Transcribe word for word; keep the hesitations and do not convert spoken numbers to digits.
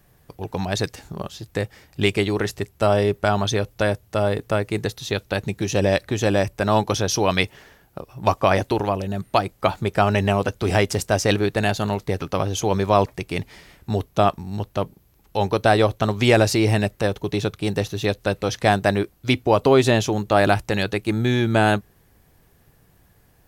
ulkomaiset sitten liikejuristit tai pääomasijoittajat tai, tai kiinteistösijoittajat niin kyselee, kyselee, että no onko se Suomi vakaa ja turvallinen paikka, mikä on ennen otettu ihan itsestäänselvyytenä ja se on ollut tietyllä tavalla se Suomi-valttikin, mutta, mutta onko tämä johtanut vielä siihen, että jotkut isot kiinteistösijoittajat olisi kääntänyt vipua toiseen suuntaan ja lähtenyt jotenkin myymään?